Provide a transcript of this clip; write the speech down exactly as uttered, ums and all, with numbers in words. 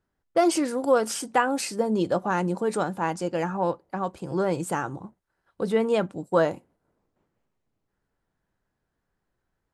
但是如果是当时的你的话，你会转发这个，然后然后评论一下吗？我觉得你也不会。